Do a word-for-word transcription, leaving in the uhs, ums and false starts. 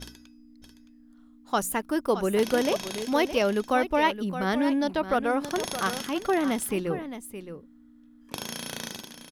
সঁচাকৈ ক'বলৈ গ'লে মই তেওঁলোকৰ পৰা ইমান উন্নত প্ৰদৰ্শন আশাই কৰা নাছিলোঁ।